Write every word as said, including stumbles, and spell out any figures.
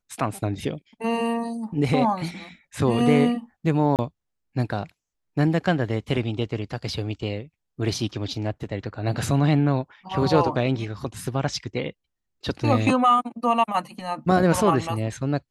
スタンスなんですよ。えー、そうで、なんですね。えそう。で、ー、でも、なんか、なんだかんだでテレビに出てるたけしを見て嬉しい気持ちになってたりとか、なんかその辺の表情とかああ、演技がほんと素晴らしくて、ちょっとね、結構ヒューマンドラマ的なまあでもところもそうですね、あります。そんな